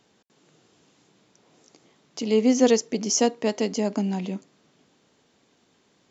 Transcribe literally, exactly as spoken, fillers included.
телевизоры с пятьдесят пятой диагональю